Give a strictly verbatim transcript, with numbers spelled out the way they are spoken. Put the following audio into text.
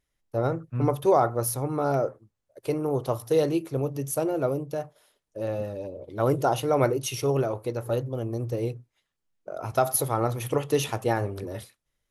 تمام، هم مم. بتوعك، بس هم كأنه تغطية ليك لمدة سنة، لو انت آه لو انت عشان لو ما لقيتش شغل او كده، فيضمن ان انت ايه، هتعرف تصرف على الناس، مش هتروح تشحت يعني من الاخر.